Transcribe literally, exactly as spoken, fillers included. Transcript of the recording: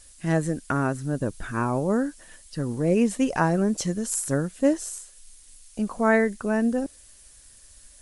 Hasn't Ozma the power to raise the island to the surface?" inquired Glinda.